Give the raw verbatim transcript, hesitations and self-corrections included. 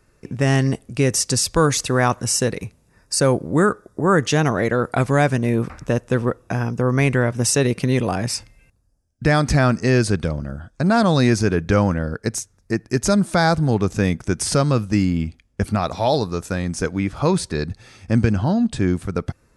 then gets dispersed throughout the city. So we're we're a generator of revenue that the uh, the remainder of the city can utilize. Downtown is a donor, and not only is it a donor, it's it, it's unfathomable to think that some of the, if not all of the things that we've hosted and been home to for the